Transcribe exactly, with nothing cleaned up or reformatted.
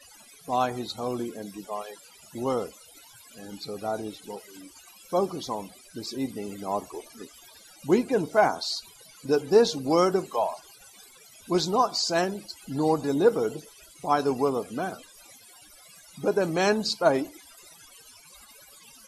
by His holy and divine Word. And so that is what we focus on this evening in Article three. We confess that this Word of God was not sent nor delivered by the will of man, but that men spake